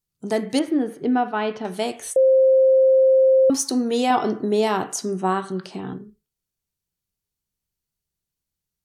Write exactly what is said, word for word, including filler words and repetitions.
und dein Business immer weiter wächst, kommst du mehr und mehr zum wahren Kern.